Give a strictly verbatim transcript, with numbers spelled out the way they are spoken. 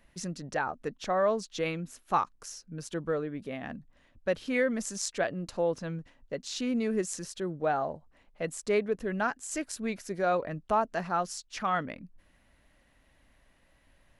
reason to doubt that Charles James Fox, Mister Burley began. But here Missus Stretton told him that she knew his sister well, had stayed with her not six weeks ago, and thought the house charming.